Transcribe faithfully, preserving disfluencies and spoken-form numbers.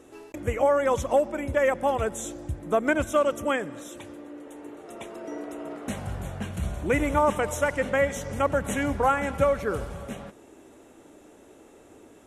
The Orioles' opening day opponents, the Minnesota Twins. Leading off at second base, number two, Brian Dozier.